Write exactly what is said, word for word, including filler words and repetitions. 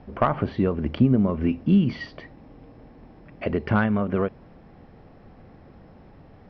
prophecy of the kingdom of the east at the time of the